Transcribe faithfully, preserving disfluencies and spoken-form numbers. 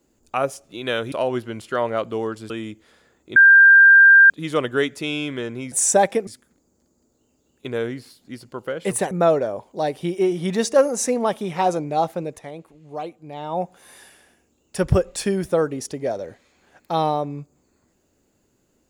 I, you know, he's always been strong outdoors. You know, he's on a great team, and he's second. You know, he's he's a professional. It's that moto. Like he he just doesn't seem like he has enough in the tank right now to put two thirties together. Um,